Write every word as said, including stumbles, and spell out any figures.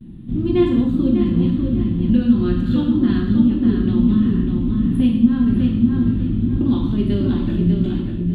ไม่น่าจะว่าคืนน่าจะว่าคืนเดินออกมาเข้าห้องน้ำเข้าห้องน้ำน้องมาหาน้องมาเซ็งมากเลยเซ็งมากเลยคุณหมอเคยเจออะไรเคยเจออะไร